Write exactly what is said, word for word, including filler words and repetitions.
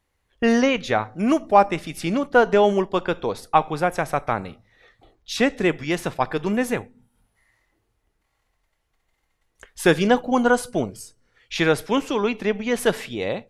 Legea nu poate fi ținută de omul păcătos, acuzația Satanei. Ce trebuie să facă Dumnezeu? Să vină cu un răspuns. Și răspunsul lui trebuie să fie